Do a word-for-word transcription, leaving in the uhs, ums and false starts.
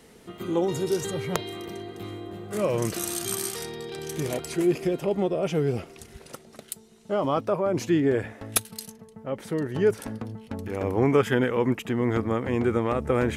lohnt sich das da schon. Ja, und die Hauptschwierigkeit hat man da auch schon wieder. Ja, Matterhornstiege absolviert. Ja, wunderschöne Abendstimmung hat man am Ende der Matterhornstiege.